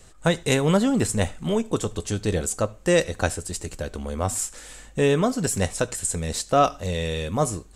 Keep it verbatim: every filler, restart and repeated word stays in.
はい、えー、同じようにですね、もう一個ちょっとチュートリアル使って解説していきたいと思います。えー、まずですね、さっき説明した、えー、まず